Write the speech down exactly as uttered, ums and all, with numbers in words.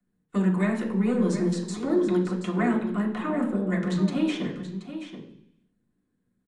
Photographic realism is splendidly put to rout by powerful representation.